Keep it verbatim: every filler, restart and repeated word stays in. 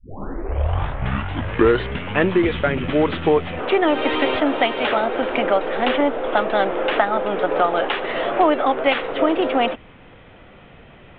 Best and biggest range of water sports. Do you know prescription safety glasses can cost hundreds, sometimes thousands of dollars? Well, with Optics twenty twenty...